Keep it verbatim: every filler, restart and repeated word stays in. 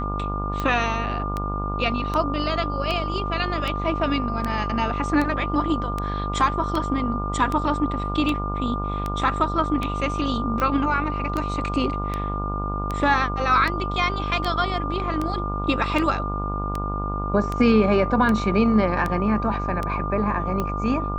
ف يعني الحب اللي انا جوايا ليه فعلا انا بقيت خايفه منه. انا انا بحس ان انا بقيت مريضه، مش عارفه اخلص منه، مش عارفه اخلص من تفكيري فيه، مش عارفه اخلص من احساسي ليه برغم ان هو عمل حاجات وحشه كتير. فلو عندك يعني حاجه غير بيها المود يبقى حلو قوي. بصي، هي طبعا شيرين اغانيها تحفه، انا بحب لها اغاني كتير،